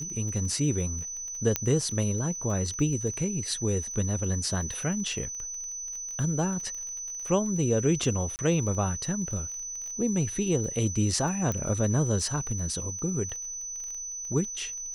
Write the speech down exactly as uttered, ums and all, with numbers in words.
in conceiving that this may likewise be the case with benevolence and friendship, and that, from the original frame of our temper, we may feel a desire of another's happiness or good, which,